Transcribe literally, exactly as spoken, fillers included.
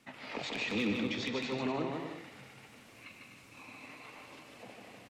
Mister Shalem, don't you see what's going on?